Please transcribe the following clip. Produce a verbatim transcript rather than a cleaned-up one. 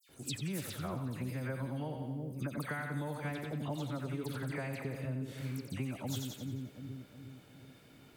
iets meer vertrouwen. Ik denk, we hebben allemaal met elkaar de mogelijkheid om anders naar de wereld te gaan kijken en dingen anders